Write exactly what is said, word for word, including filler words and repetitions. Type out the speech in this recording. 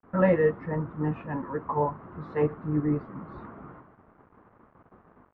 related transmission recall for safety reasons.